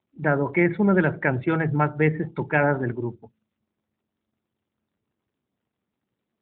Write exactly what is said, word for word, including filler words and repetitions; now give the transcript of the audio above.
dado que es una de las canciones más veces tocadas del grupo.